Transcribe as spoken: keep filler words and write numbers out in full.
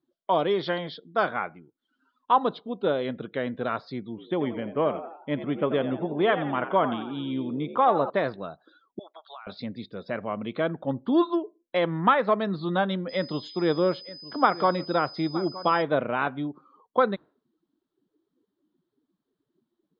Origens da rádio. Há uma disputa entre quem terá sido o seu inventor, entre o italiano Guglielmo Marconi e o Nikola Tesla. O popular cientista servo-americano, contudo, é mais ou menos unânime entre os historiadores que Marconi terá sido o pai da rádio quando